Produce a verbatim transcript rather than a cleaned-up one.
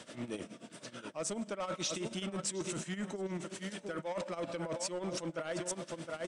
nehmen. Als Unterlage steht Ihnen zur Verfügung der Wortlaut der Motion von dreizehn